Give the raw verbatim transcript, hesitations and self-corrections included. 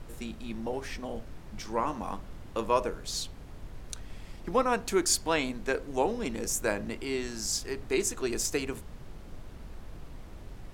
the emotional drama of others. He went on to explain that loneliness then is basically a state of